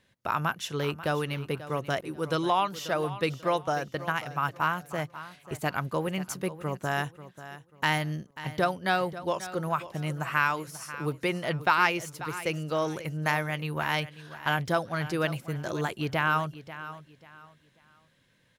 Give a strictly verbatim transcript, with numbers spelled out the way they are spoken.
But I'm actually I'm going actually in Big going Brother. In Big it was the launch show of Big Brother the night of my party. He said, I'm going into Big Brother and I don't know what's going to happen in the house. We've been advised to be single in there anyway, and I don't want to do anything that'll let you down.